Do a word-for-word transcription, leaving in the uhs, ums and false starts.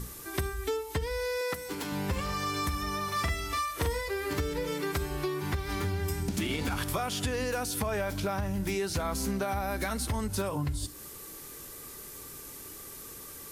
Die Nacht war still, das Feuer klein, wir saßen da ganz unter uns.